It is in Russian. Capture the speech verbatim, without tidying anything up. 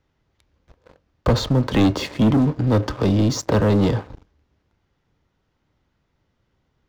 посмотреть фильм на твоей стороне